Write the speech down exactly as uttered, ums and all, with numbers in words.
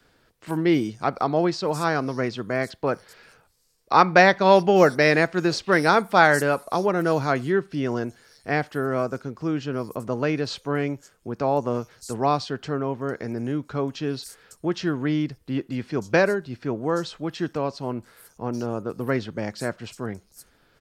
for me. I'm always so high on the Razorbacks, but I'm back all aboard, man. After this spring, I'm fired up. I want to know how you're feeling after uh, the conclusion of, of the latest spring with all the, the roster turnover and the new coaches. What's your read? Do you, do you feel better? Do you feel worse? What's your thoughts on, on uh, the, the Razorbacks after spring?